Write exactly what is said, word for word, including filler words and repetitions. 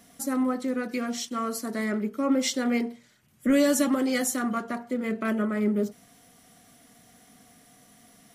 از امواج رادیو آشنا صدای امریکا میشنوین. رویا زمانی هستم با تقدیم برنامه امروز.